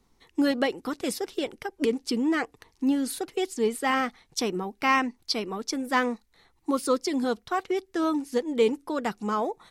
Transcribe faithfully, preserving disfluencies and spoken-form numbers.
Người bệnh có thể xuất hiện các biến chứng nặng như xuất huyết dưới da, chảy máu cam, chảy máu chân răng. Một số trường hợp thoát huyết tương dẫn đến cô đặc máu